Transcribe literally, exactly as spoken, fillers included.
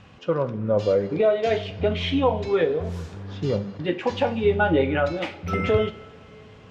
처럼 있나봐요. 그게 아니라 그냥 시연구예요. 시연. 이제 초창기에만 얘기를 하면 춘천